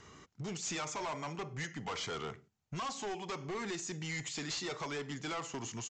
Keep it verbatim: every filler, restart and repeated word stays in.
Bu siyasal anlamda büyük bir başarı. Nasıl oldu da böylesi bir yükselişi yakalayabildiler sorusunu